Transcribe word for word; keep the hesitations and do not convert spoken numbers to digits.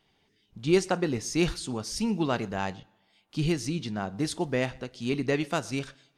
de estabelecer sua singularidade, que reside na descoberta que ele deve fazer